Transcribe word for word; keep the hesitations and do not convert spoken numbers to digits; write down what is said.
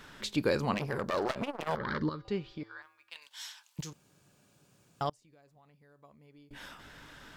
do you guys want to hear about? Let me know. I'd love to hear, and we can else you guys want to hear about maybe